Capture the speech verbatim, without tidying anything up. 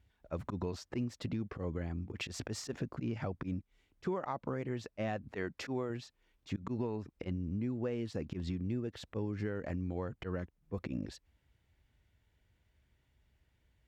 of Google's Things to Do program, which is specifically helping tour operators add their tours to Google in new ways that gives you new exposure and more direct bookings.